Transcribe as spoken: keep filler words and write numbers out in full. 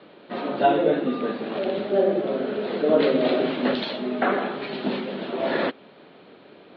चालू